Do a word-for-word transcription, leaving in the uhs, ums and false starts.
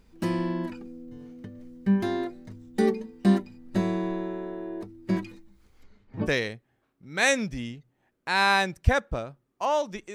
Mandy and Keppa, all the